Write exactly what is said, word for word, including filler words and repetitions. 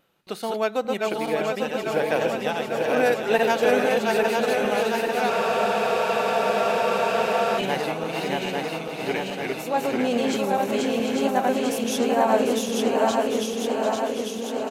To są łagodnie przebiegające zakażenia, które lekarze łagodnienie zimowe nie na pewno sprzyja, ale sprzyja, ale sprzyja.